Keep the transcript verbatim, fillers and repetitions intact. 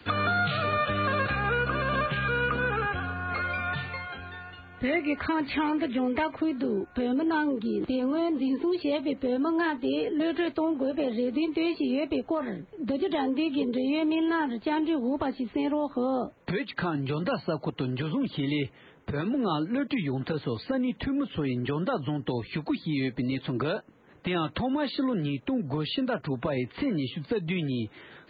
这个看枪的中大快度，白么难给，台湾人送些被白么安的，来这东国被热天对些也被过人，都就站的跟着原民那是将这五把是三罗河。这个看中大啥个东就送些哩，白么安来这用的说，三年推么所以中大中到学过些也被你从个。这样，他们是了你东国现在主办，在你是在对你，